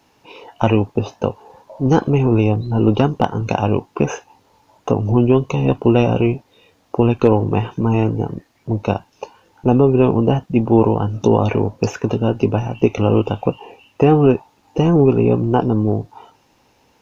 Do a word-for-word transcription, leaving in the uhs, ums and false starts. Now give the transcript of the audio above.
Arupus to nyak meh ulian lalu jampak angka arupus to hunjung kaya pulai ari pulai ke rumah mayanya muka lama bilang udah diburu antu arupus ketika tiba hati lalu takut Teng Teng William nak nemu